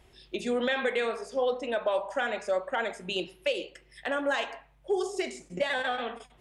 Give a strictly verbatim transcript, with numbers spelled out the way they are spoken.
If you remember, there was this whole thing about Chronixx or Chronixx being fake. And I'm like, who sits down